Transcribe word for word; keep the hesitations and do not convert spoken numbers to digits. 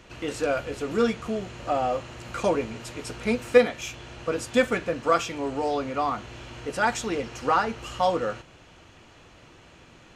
is a, is a really cool uh, coating. It's, it's a paint finish, but it's different than brushing or rolling it on. It's actually a dry powder